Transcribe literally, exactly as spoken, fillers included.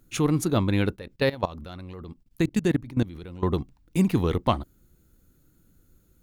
Insurance കമ്പനിയുടെ തെറ്റായ വാഗ്ദാനങ്ങളോടും തെറ്റിദ്ധരിപ്പിക്കുന്ന വിവരങ്ങളോടും എനിക്ക് വെറുപ്പാണ്.